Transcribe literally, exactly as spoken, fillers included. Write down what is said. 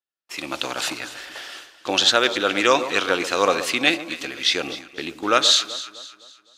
cinematografía. Como se sabe, Pilar Miró es realizadora de cine y televisión, películas